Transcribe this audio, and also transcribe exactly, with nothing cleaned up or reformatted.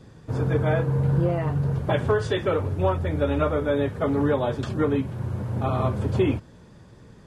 that they've had? Yeah. At first they thought it was one thing, then another, then they've come to realize it's really uh, fatigue.